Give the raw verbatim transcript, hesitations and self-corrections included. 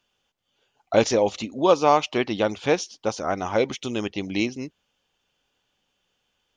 Als er auf die Uhr sah, stellte Jan fest, dass er eine halbe Stunde mit dem Lesen